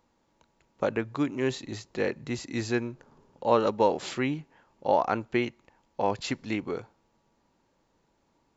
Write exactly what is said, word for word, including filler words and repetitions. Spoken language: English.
but the good news is that this isn't all about free or unpaid or cheap labour